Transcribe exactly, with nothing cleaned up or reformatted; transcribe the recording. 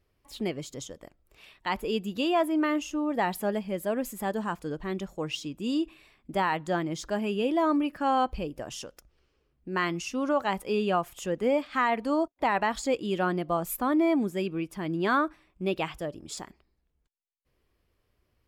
نوشته شده. قطعه دیگه از این منشور در سال هزار و سیصد و هفتاد و پنج خورشیدی در دانشگاه ییل آمریکا پیدا شد. منشور و قطعه یافت شده هر دو در بخش ایران باستان موزه بریتانیا نگهداری میشن.